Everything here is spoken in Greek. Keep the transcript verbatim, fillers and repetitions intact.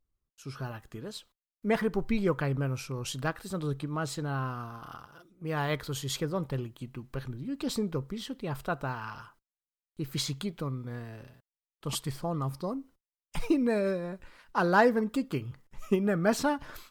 στους χαρακτήρες. Μέχρι που πήγε ο καημένος ο συντάκτης να το δοκιμάσει ένα, μια έκδοση σχεδόν τελική του παιχνιδιού και συνειδητοποίησε ότι αυτά τα, η φυσική των, των στιθών αυτών είναι alive and kicking. Είναι μέσα